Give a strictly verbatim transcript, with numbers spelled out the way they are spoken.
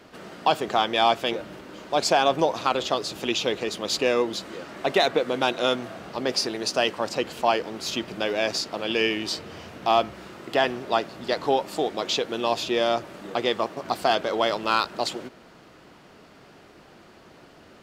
I think I am, yeah. I think, yeah. like I said, I've not had a chance to fully showcase my skills. Yeah. I get a bit of momentum, I make a silly mistake or I take a fight on stupid notice and I lose. Um, again, like you get caught, fought Mike Shipman last year. Yeah. I gave up a fair bit of weight on that. That's what